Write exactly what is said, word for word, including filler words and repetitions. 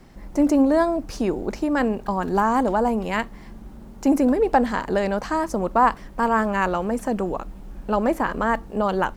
จริงๆเรื่องผิวที่มันอ่อนล้าหรือว่าอะไรอย่างเงี้ยจริงๆไม่มีปัญหาเลยเนาะถ้าสมมติว่าตารางงานเราไม่สะดวกเราไม่สามารถนอนหลับ